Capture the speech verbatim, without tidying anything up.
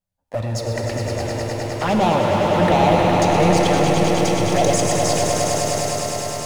That is Wikipedia. I'm Alan, your guide on today's journey into Genesis history.